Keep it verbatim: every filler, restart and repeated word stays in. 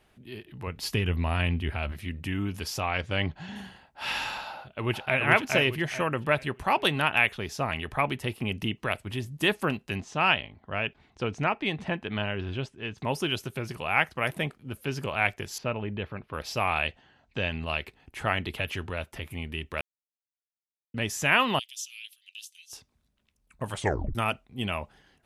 what state of mind you have if you do the sigh thing. Which I, I would say, I, if you're short of breath, you're probably not actually sighing. You're probably taking a deep breath, which is different than sighing, right? So it's not the intent that matters. It's just it's mostly just the physical act. But I think the physical act is subtly different for a sigh than like trying to catch your breath, taking a deep breath. It may sound like a sigh from a distance, or for some, not you know